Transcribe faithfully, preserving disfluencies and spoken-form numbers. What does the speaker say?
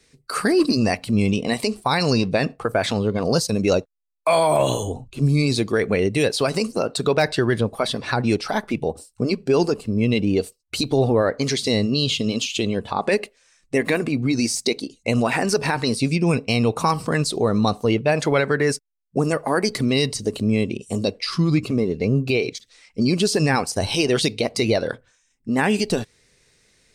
craving that community. And I think finally event professionals are going to listen and be like, oh, community is a great way to do it. So I think the, to go back to your original question of how do you attract people, when you build a community of people who are interested in niche and interested in your topic, they're going to be really sticky. And what ends up happening is if you do an annual conference or a monthly event or whatever it is, when they're already committed to the community and they're truly committed, engaged, and you just announce that, hey, there's a get together. Now you get to